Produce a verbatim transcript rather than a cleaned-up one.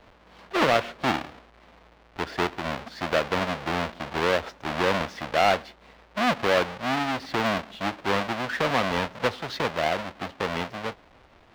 Eu acho que você, como um cidadão de bem que gosta e ama a cidade, não pode se omitir quando o chamamento da sociedade, principalmente da